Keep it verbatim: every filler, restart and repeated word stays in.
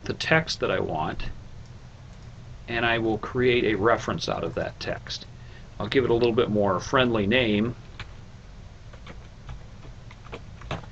the text that I want, and I will create a reference out of that text. I'll give it a little bit more friendly name.